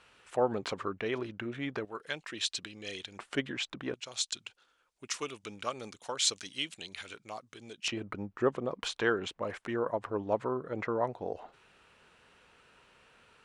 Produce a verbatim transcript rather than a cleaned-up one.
performance of her daily duty, there were entries to be made and figures to be adjusted, which would have been done in the course of the evening had it not been that she had been driven upstairs by fear of her lover and her uncle.